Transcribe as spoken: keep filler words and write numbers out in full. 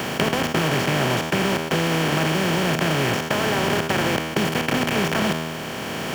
Todos lo deseamos, pero... Eh, Maribel, buenas tardes. Hola, buenas tardes. ¿Usted cree que estamos